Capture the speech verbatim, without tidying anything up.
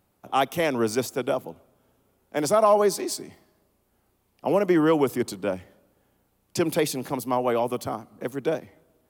I can resist the devil. And it's not always easy. I want to be real with you today. Temptation comes my way all the time, every day.